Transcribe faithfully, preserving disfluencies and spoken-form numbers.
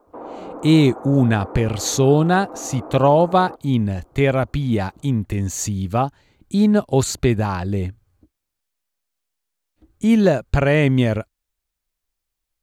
e una persona si trova in terapia intensiva in ospedale. Il premier